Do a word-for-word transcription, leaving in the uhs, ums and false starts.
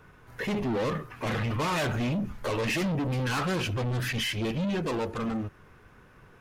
Hitler arribà a dir que la gent dominada es beneficiaria de l'aprenentatge.